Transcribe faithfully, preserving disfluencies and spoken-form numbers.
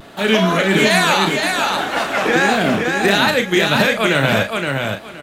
I didn't write it. Yeah, yeah, yeah. yeah. yeah. yeah I think we have a hit on our hat. On our hat.